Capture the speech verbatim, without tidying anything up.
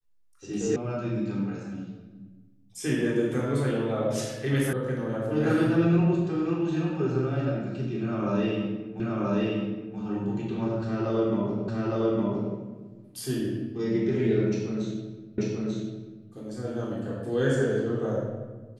Sí, sí, es gratuito me parece a mí. Sí, de, de tenerlos ahí a un lado. Y me está que no voy a Pero poner. también, también, me lo, pus- también me lo pusieron por esa nueva dinámica que tienen ahora de, tienen ahora de mojarlo un poquito más a cada lado del mapa. Cada lado del mapa. Sí, Puede que interfiriera mucho con eso. Mucho con eso. con esa dinámica. Puede ser, es verdad.